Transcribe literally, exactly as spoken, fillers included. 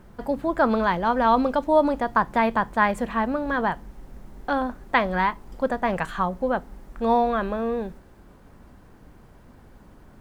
กูพูดกับมึงหลายรอบแล้วว่ามึงก็พูดว่ามึงจะตัดใจตัดใจสุดท้ายมึงมาแบบเออแต่งแล้วกูจะแต่งกับเขากูแบบงงอ่ะมึง